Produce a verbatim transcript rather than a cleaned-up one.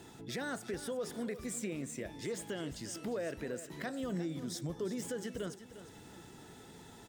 Já as pessoas com deficiência, gestantes, puérperas, caminhoneiros, motoristas de transporte...